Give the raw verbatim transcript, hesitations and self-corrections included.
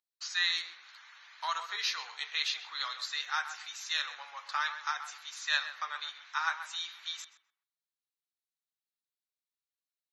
say artificial in Haitian Creole. You say artificiel. One more time. Artificiel. Finally, artificiel.